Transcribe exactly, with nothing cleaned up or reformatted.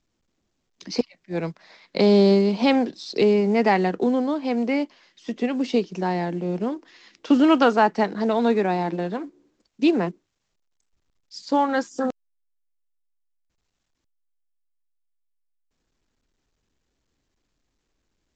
Şey yapıyorum. Eee, hem s eee, ne derler, ununu hem de sütünü bu şekilde ayarlıyorum. Tuzunu da zaten, hani, ona göre ayarlarım. Değil mi? Sonrasın